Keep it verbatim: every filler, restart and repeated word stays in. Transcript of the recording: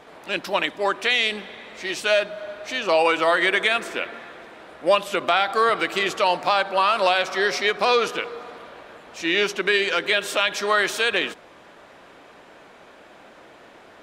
In twenty fourteen, she said she's always argued against it. Once a backer of the Keystone Pipeline, last year she opposed it. She used to be against sanctuary cities.